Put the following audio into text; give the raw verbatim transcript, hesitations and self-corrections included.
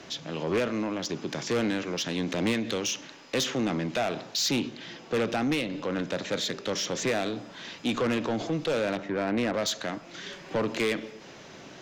El Gobierno, las diputaciones, los ayuntamientos, es fundamental, sí, pero también con el tercer sector social y con el conjunto de la ciudadanía vasca, porque